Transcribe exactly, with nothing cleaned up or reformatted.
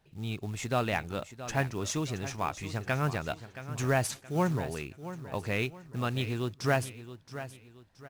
你我们学到两个穿着休闲的说法，比如像刚刚讲的 dress formally，OK， 那么你也可以说 dress